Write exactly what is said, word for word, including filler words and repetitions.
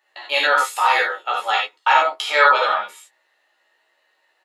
inner fire of like, I don't care whether I'm